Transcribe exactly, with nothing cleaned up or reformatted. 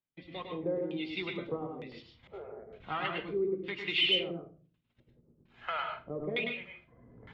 fucking dirty and you see what the problem is. Alright, we can fix this shit up. Okay?